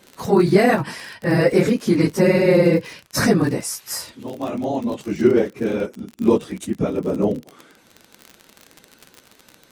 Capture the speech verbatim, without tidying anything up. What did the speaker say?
micro hier, euh, Eric, il était très modeste. Normalement, notre jeu avec euh, l'autre équipe a le ballon.